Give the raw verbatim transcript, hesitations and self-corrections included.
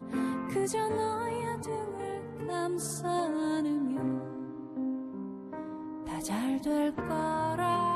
그저 너의 등을 감싸 안으면 다 잘 될 거라